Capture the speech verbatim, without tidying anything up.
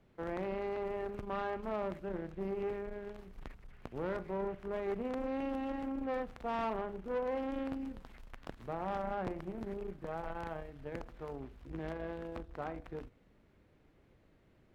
and my mother dear were both laid in this silent grave. By him who died, their souls, I could